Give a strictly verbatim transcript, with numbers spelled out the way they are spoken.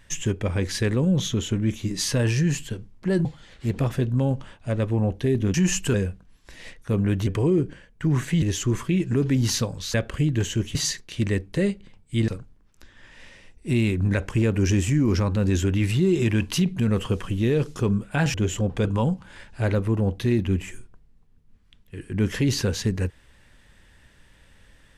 par excellence, celui qui s'ajuste pleinement et parfaitement à la volonté de juste. Comme le dit Hébreu, tout fils et souffrit l'obéissance. Il a appris de ce qu'il était, il Et la prière de Jésus au Jardin des Oliviers est le type de notre prière comme âge de son paiement à la volonté de Dieu. Le Christ, c'est de la